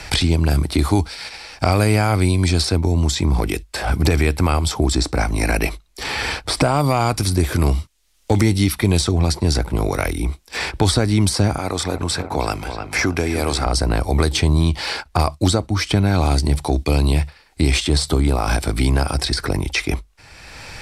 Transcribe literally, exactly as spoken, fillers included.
příjemném tichu, ale já vím, že sebou musím hodit. V devět mám schůzi správní rady. Vstávat, vzdychnu. Obě dívky nesouhlasně zakňourají. Posadím se a rozhlednu se kolem. Všude je rozházené oblečení a u zapuštěné lázně v koupelně ještě stojí láhev vína a tři skleničky.